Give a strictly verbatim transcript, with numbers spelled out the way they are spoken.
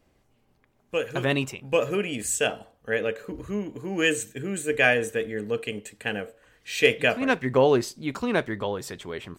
But who, of any team. But who do you sell, right? Like who who who is who's the guys that you're looking to kind of shake you up? Clean up your goalies. You clean up your goalie situation